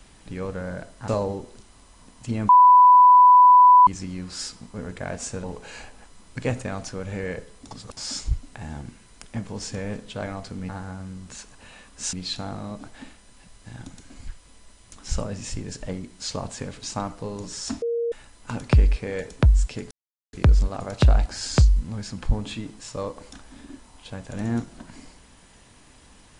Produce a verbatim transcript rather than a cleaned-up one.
the other. So the easy use with regards to, we get down to it here. Um, impulse here, dragging onto me and see channel. Um, so as you see, there's eight slots here for samples. Add a kick here. This kick using a lot of our tracks, nice and punchy. So check that in.